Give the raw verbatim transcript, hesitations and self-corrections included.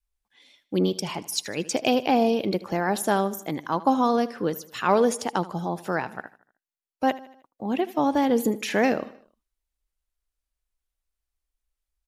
We need to head straight to A A and declare ourselves an alcoholic who is powerless to alcohol forever. But what if all that isn't true?